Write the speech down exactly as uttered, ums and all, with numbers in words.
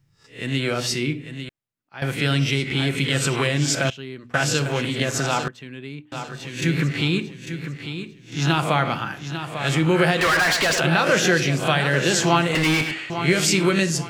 in the U F C. In the, I have a feeling J P, if he gets a win, especially impressive when he gets his opportunity to compete, to compete, he's not far behind. As we move ahead to our next guest, another surging fighter, this one in the U F C Women's